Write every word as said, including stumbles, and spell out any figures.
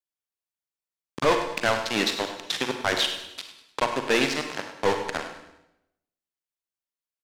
Polk County is home to two high schools, Buckle Basin and Polk County.